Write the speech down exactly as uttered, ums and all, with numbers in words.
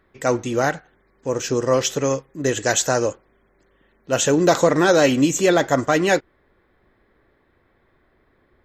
cautivar por su rostro desgastado. La segunda jornada inicia la campaña